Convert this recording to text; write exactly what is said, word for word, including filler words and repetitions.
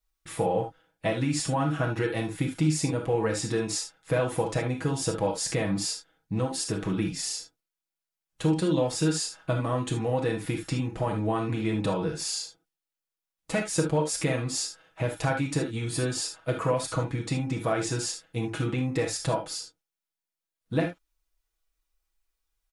four. At least one hundred fifty Singapore residents fell for technical support scams, notes the police. Total losses amount to more than fifteen point one million dollars. Tech support scams have targeted users across computing devices, including desktops, laptops,